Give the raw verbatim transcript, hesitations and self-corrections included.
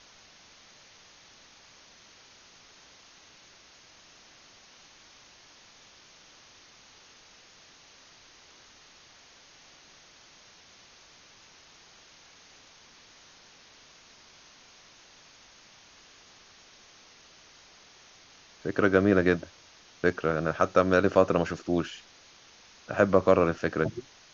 فكرة جميلة جدا. فكرة أنا حتى بقالي فترة ما شفتوش. أحب أكرر الفكرة دي.